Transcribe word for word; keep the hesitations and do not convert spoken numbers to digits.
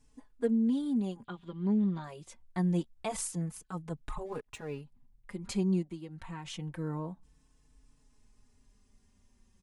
the meaning of the moonlight and the essence of the poetry," continued the impassioned girl.